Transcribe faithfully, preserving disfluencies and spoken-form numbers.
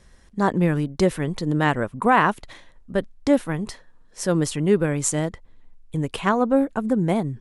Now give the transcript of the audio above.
Not merely different in the matter of graft, but different, so Mister Newberry said, in the caliber of the men.